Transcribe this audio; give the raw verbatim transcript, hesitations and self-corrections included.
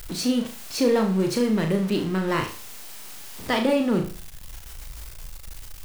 G. Chiều lòng người chơi mà đơn vị mang lại. Tại đây nổi